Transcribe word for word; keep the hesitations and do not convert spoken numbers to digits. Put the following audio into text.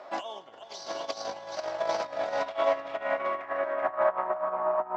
owners.